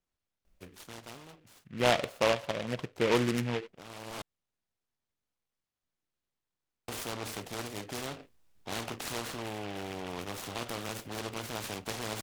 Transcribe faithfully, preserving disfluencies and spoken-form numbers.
سمعت عنه؟ لا الصراحة، يعني ممكن تقول لي مين هو؟ بس هو بس تركي كده. أنا كنت شايفه تصريحات على الناس بيقولك مثلا عشان تحمي